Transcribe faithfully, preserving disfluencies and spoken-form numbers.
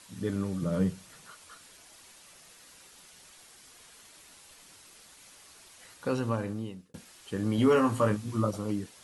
del nulla. Eh. Cosa fare? Niente. Cioè il migliore a non fare nulla sono io.